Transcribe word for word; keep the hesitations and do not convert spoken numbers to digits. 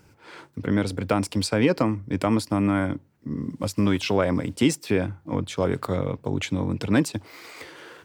например, с Британским советом, и там основное, основное желаемое действие от человека, полученного в интернете,